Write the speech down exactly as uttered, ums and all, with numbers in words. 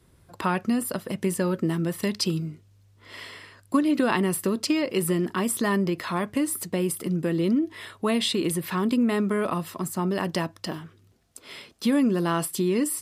partners of episode number thirteen. Gunnhildur Einarsdóttir is an Icelandic harpist based in Berlin, where she is a founding member of Ensemble Adapter. During the last years,